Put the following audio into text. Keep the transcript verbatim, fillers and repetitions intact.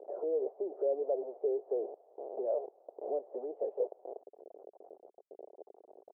clear the seat for anybody who seriously, you know, wants to research it.